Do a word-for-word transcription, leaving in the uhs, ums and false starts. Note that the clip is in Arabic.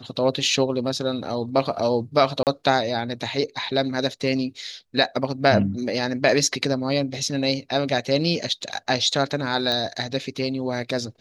خطوات الشغل مثلا، او بقى او بقى خطوات تع... يعني تحقيق احلام هدف تاني. لا باخد بقى مم. يعني بقى ريسك كده معين، بحيث ان انا ايه ارجع تاني أشت... اشتغل تاني على اهدافي تاني وهكذا.